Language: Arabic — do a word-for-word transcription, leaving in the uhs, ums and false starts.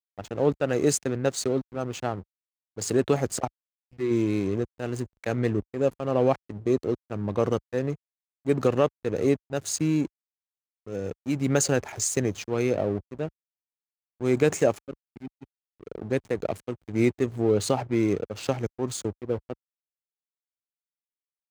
عشان قُلت أنا يئست من نفسي وقُلت لأ مش هاعمل، بس لقيت واحد صاحبي إن أنت لازم تكمّل وكده، فأنا روّحت البيت قُلت أمّا أجرّب تاني، جيت جرّبت لقيت نفسي آآ إيدي مثلًا اتحسّنت شوية أو كده، وجات لي أفكار creative وجات لي أفكار creative وصاحبي رشّح لي كورس وكده وخدته.